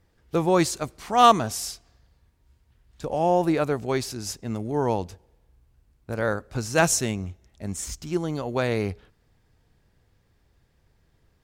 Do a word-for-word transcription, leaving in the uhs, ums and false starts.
the voice of promise to all the other voices in the world that are possessing and stealing away